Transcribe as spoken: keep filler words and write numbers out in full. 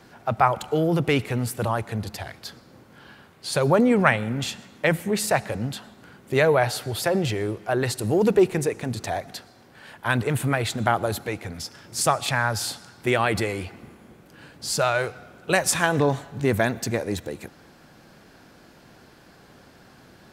about all the beacons that I can detect. So when you range, every second, the O S will send you a list of all the beacons it can detect and information about those beacons, such as the I D. So let's handle the event to get these beacons.